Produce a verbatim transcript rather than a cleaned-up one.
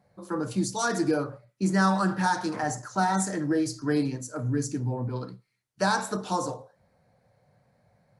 from a few slides ago, he's now unpacking as class and race gradients of risk and vulnerability. That's the puzzle.